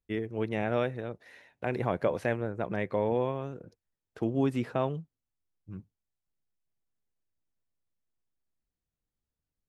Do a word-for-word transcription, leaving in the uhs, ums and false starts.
Thì ngồi nhà thôi. Thì đang định hỏi cậu xem là dạo này có thú vui gì không. Ừ.